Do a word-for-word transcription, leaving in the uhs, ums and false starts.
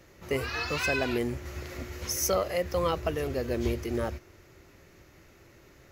ng salamin. So ito nga pala yung gagamitin natin.